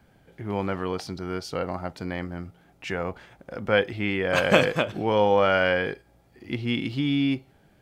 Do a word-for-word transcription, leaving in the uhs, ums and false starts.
who will never listen to this, so I don't have to name him Joe, but he uh, will. Uh, he he